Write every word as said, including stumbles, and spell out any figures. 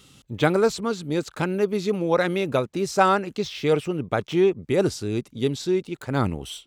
جنگلس منٛز میژ کھننہٕ وِزِ مور امہِ غلطی سان أکِس شیرٕ سُنٛد بچہٕ بیلہٕ سۭتۍ، ییٚمہِ سۭتۍ یہِ کھنان اوس۔